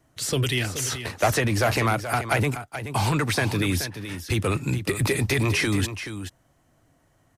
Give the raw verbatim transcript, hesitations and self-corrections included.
somebody else. That's it, exactly, Matt. I, I think one hundred percent of these people d- d- didn't choose